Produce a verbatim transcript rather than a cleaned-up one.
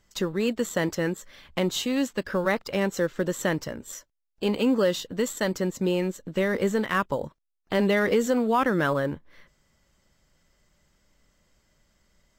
to read the sentence and choose the correct answer for the sentence. In English, this sentence means there is an apple and there is a watermelon.